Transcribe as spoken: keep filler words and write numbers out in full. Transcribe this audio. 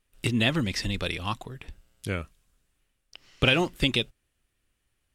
it never makes anybody awkward. Yeah. But I don't think it